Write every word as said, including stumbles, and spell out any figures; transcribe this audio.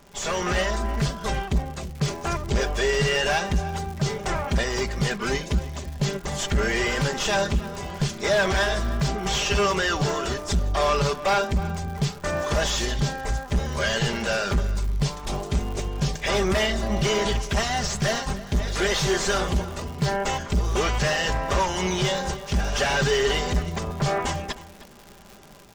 Some men whip it out, make me bleed, scream and shout. Yeah man, show me what it's all about. Question when in doubt. Hey man, get it past that pressure zone. Work that bone, yeah, drive it in.